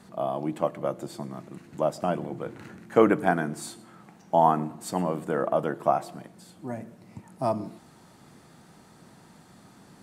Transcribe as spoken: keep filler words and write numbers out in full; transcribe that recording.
uh, we talked about this on the, last night a little bit, codependence on some of their other classmates. Right. Um,